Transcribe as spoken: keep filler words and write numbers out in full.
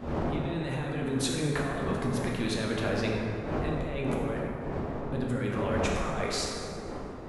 You've been in the habit of inserting a column of conspicuous advertising and paying for it with a very large price.